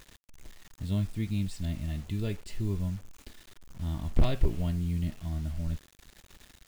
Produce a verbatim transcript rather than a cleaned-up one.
There's only three games tonight, and I do like two of them. Uh, I'll probably put one unit on the Hornets.